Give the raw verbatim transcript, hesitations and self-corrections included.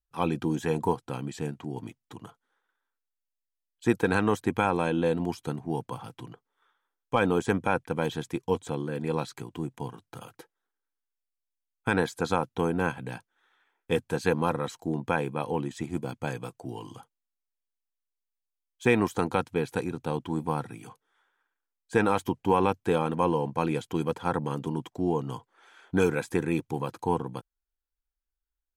alituiseen kohtaamiseen tuomittuna. Sitten hän nosti päälailleen mustan huopahatun, painoi sen päättäväisesti otsalleen ja laskeutui portaat. Hänestä saattoi nähdä, että se marraskuun päivä olisi hyvä päivä kuolla. Seinustan katveesta irtautui varjo. Sen astuttua latteaan valoon paljastuivat harmaantunut kuono, nöyrästi riippuvat korvat,